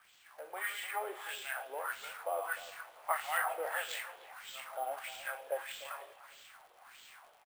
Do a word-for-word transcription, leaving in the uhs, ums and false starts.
And we rejoice in that, Lord. Father, our hearts are heavy. Sometimes,